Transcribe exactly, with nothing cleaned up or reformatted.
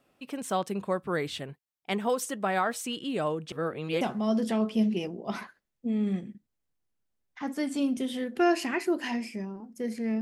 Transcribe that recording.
Consulting Corporation and hosted by our C E O. 小猫的照片给我，嗯，他最近就是不知道啥时候开始啊，就是